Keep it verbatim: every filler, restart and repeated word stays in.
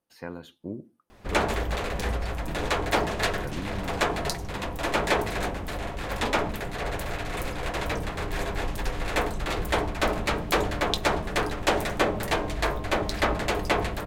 Parcel·les u,